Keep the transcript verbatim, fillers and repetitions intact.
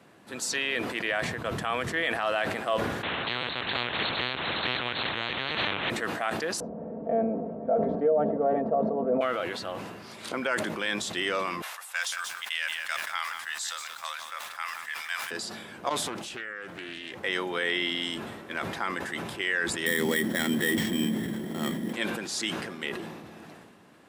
Infancy and pediatric optometry and how that can help enter practice. And Doctor Steele, why don't you go ahead and tell us a little bit more about yourself? I'm Doctor Glenn Steele. I'm a professor of pediatric optometry at Southern College of Optometry in Memphis. I also chair the A O A and Optometry Cares, the A O A Foundation um, Infancy Committee.